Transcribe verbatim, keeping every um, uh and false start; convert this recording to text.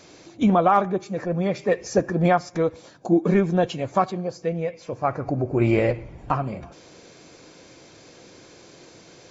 Inima largă, cine cârmuiește, să cârmuiască cu râvnă, cine face miastenie, să o facă cu bucurie. Amen.